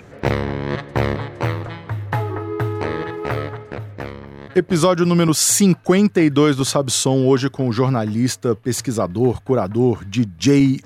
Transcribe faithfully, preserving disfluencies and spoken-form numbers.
Episódio número cinquenta e dois do Sabe Som, hoje com o jornalista, pesquisador, curador, D J